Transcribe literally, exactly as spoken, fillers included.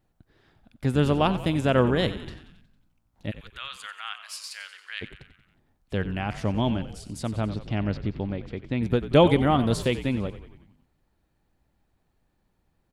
Because there's a lot of things that are rigged. And with those, they're not necessarily rigged. They're natural moments. And sometimes with cameras, people make fake things. But don't get me wrong, those fake things, like,